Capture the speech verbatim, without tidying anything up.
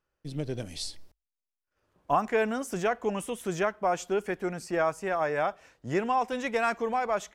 hizmet edemeyiz. Ankara'nın sıcak konusu sıcak başlığı FETÖ'nün siyasi ayağı. yirmi altıncı Genelkurmay Başkanı